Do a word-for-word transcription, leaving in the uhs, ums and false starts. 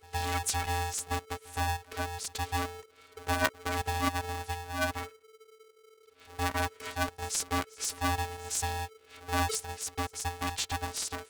The answer is that the phone comes to you without really moving. This is funny to see. There's this bits of vegetable stuff